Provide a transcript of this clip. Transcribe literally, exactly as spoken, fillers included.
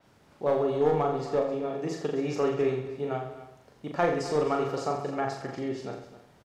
well, where your money's got, you know, this could easily be, you know, you pay this sort of money for something mass-produced.